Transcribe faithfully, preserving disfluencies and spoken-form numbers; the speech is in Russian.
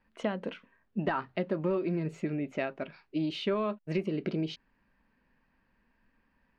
Театр. Да, это был иммерсивный театр. И еще зрители перемещались.